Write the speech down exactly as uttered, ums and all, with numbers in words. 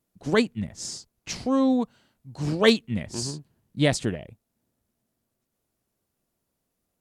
greatness, true greatness mm-hmm. yesterday.